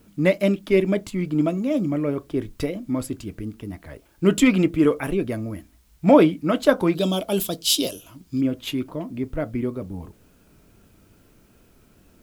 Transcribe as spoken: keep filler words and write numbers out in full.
Ne en ker matiyo higni mang'eny maloyo ker te mosetie piny Kenya kae. Notiyo higni piero ariyo gi ang'wen. Moi nochako higa mar aluf achiel mia ochiko gi piero abiriyo gaboro.